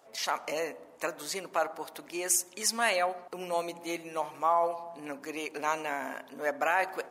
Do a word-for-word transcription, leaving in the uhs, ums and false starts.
é, traduzindo para o português, Ismael. O nome dele normal, no grego, lá na, no hebraico,